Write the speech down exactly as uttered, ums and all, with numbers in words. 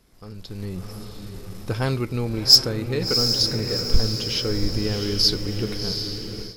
underneath. The hand would normally stay here, but I'm just going to get a pen to show you the areas that we look at.